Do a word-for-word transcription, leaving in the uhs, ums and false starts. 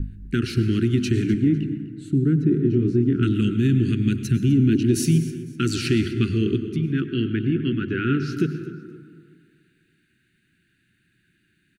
در شماره چهل و یک صورت اجازه علامه محمد تقی مجلسی از شیخ بهاءالدین عاملی آمده است